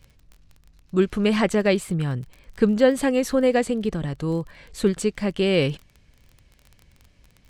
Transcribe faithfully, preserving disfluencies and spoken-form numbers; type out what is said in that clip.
물품에 하자가 있으면 금전상의 손해가 생기더라도 솔직하게